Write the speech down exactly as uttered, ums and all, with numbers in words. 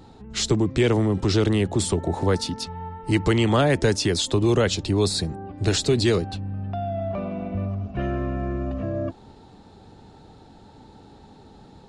чтобы первым и пожирнее кусок ухватить. И понимает отец, что дурачит его сын. Да что делать?